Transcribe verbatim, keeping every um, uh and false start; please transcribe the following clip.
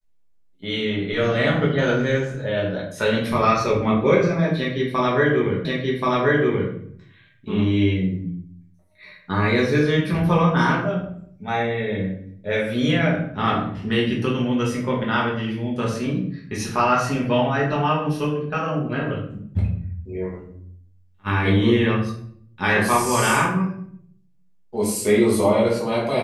E eu lembro que às vezes, é, se a gente falasse alguma coisa, né, tinha que falar verdura. Hum. E aí às vezes a gente não falou nada, mas é, vinha, ah, meio que todo mundo assim combinava de ir junto assim, e se falasse em vão, aí tomava um soco de cada um, lembra? Lembro. Aí, Lembro. aí Os, apavorava. os seios, os olhos, você vai apanhar.